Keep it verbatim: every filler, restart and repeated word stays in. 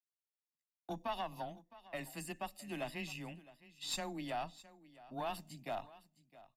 Auparavant, elle faisait partie de la région Chaouia-Ouardigha.